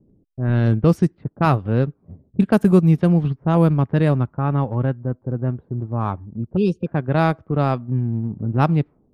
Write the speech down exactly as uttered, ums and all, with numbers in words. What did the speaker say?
e, dosyć ciekawy. Kilka tygodni temu wrzucałem materiał na kanał o Red Dead Redemption dwa i to jest taka gra, która, mm, dla mnie